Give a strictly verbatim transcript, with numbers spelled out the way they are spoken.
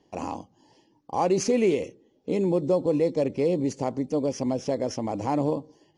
रहा हूं। और इसीलिए इन मुद्दों को लेकर के विस्थापितों का समस्या का समाधान हो,